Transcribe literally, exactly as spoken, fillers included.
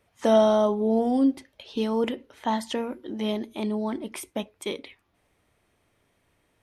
The wound healed faster than anyone expected.